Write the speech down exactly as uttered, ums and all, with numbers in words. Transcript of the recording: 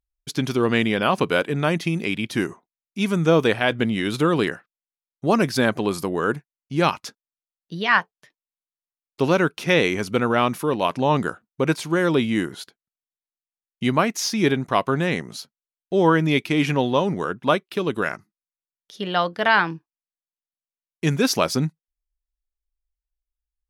into the Romanian alphabet in nineteen eighty-two, even though they had been used earlier. One example is the word yacht. Yacht. The letter K has been around for a lot longer, but it's rarely used. You might see it in proper names, or in the occasional loanword like kilogram. Kilogram. In this lesson,